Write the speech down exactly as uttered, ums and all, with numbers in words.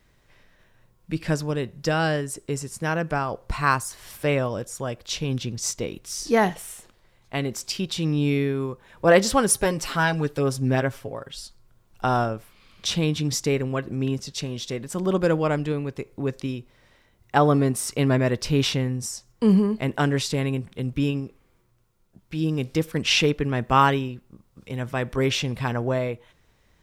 Because what it does is it's not about pass fail. It's like changing states. Yes. And it's teaching you what I just want to spend time with those metaphors of changing state and what it means to change state. It's a little bit of what I'm doing with the, with the elements in my meditations mm-hmm. and understanding and, and being, being a different shape in my body in a vibration kind of way.